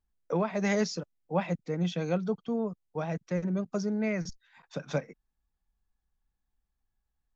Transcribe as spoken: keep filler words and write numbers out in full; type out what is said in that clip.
واحد هيسرق، واحد تاني شغال دكتور، واحد تاني بينقذ الناس. ف... ف...